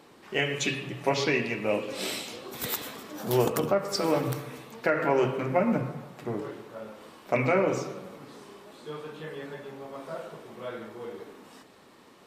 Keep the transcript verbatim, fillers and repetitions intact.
Я ему чуть не по шее не дал. Вот, ну так в целом. Как, Володь, нормально? Понравилось? Все, зачем я ходил на массаж, чтобы убрали боль.